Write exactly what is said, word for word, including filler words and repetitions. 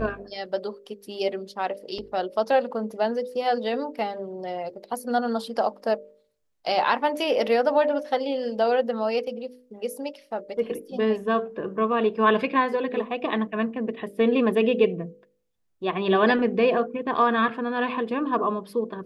يعني بدوخ كتير مش عارف ايه. فالفترة اللي كنت بنزل فيها الجيم كان كنت حاسة ان انا نشيطة اكتر. آه، عارفة انت الرياضة برضو بتخلي الدورة الدموية تجري في جسمك، فكر- فبتحسي انك بالظبط، برافو عليكي. وعلى فكره عايزه اقول لك على حاجه، انا كمان كانت بتحسن لي مزاجي جدا. يعني لو انا متضايقه وكده، اه انا عارفه ان انا رايحه الجيم هبقى مبسوطه،